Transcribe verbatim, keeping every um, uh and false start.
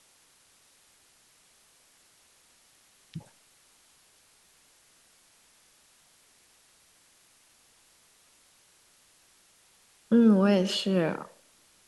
嗯，我也是。